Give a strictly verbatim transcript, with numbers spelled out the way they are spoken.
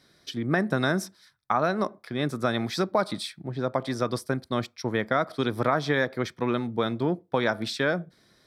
czyli maintenance, ale no, klient za nie musi zapłacić. Musi zapłacić za dostępność człowieka, który w razie jakiegoś problemu, błędu pojawi się